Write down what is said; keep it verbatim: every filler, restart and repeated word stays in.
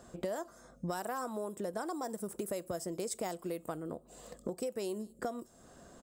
வர அமௌண்ட்டில் தான் நம்ம அந்த ஃபிஃப்டி ஃபைவ் பர்சன்டேஜ் கேல்குலேட் பண்ணணும். ஓகே, இப்போ இன்கம்